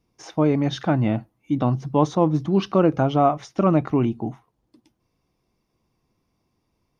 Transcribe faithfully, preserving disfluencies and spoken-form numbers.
swoje mieszkanie, idąc boso wzdłuż korytarza w stronę królików.